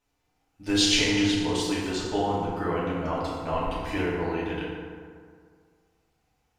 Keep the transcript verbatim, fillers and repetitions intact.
This change is mostly visible in the growing amount of non-computer related